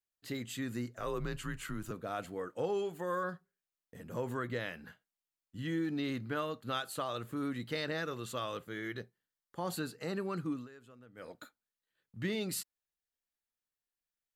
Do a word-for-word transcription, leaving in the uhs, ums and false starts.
teach you the elementary truth of God's word over and over again. You need milk, not solid food. You can't handle the solid food. Paul says anyone who lives on the milk, being